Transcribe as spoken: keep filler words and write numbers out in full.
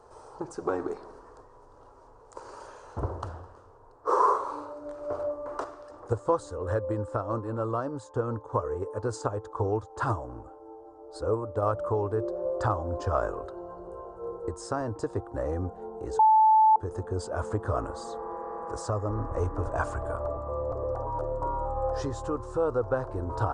It's a baby. The fossil had been found in a limestone quarry at a site called Taung, so Dart called it Taung Child. Its scientific name is Pithecus africanus, the southern ape of Africa. She stood further back in time.